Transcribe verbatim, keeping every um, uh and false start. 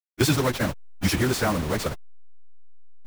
This is the right channel. You should hear the sound on the right side.